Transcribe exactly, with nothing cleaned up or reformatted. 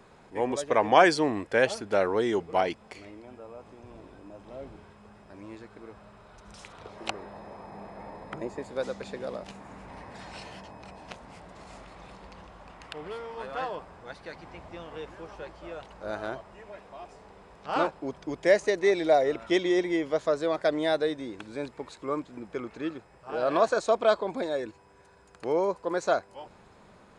Vamos para mais um teste da Rail Bike. Na emenda lá tem um mais largo, a minha já quebrou. Nem sei se vai dar para chegar lá. O problema é montar, ó. Eu acho que aqui tem que ter um reforço aqui, ó. Aham. Ah? Não, o, o teste é dele lá, ele, porque ele, ele vai fazer uma caminhada aí de duzentos e poucos quilômetros pelo trilho. Ah, a é? nossa é só para acompanhar ele. Vou começar. Bom.